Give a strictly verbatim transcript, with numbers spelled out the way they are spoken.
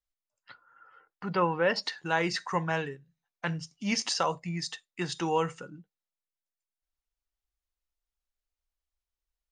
To the west lies Crommelin, and east-southeast is Doerfel.